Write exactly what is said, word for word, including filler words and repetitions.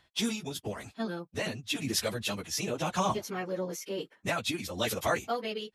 Judy was boring. Hello. Then Judy discovered Chumba Casino dot com. It's my little escape. Now Judy's the life of the party. Oh, baby,